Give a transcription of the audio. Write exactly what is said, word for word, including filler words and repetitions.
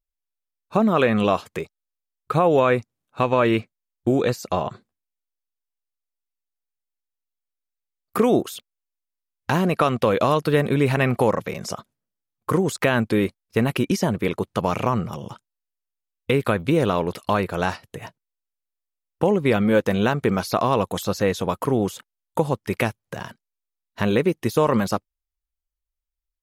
Hanalenlahti, Kauai, Hawaii, U S A. Cruise. Ääni kantoi aaltojen yli hänen korviinsa. Cruise kääntyi ja näki isän vilkuttavan rannalla. Ei kai vielä ollut aika lähteä. Polvia myöten lämpimässä aallokossa seisova Cruise kohotti kättään. Hän levitti sormensa